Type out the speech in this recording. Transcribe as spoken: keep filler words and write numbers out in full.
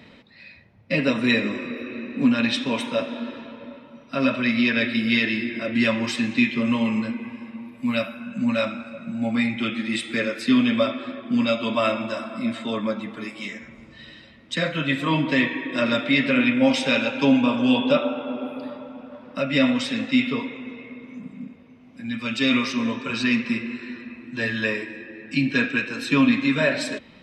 È davvero una risposta alla preghiera che ieri abbiamo sentito, non una, una, un momento di disperazione, ma una domanda in forma di preghiera. Certo, di fronte alla pietra rimossa e alla tomba vuota, abbiamo sentito, nel Vangelo sono presenti delle interpretazioni diverse.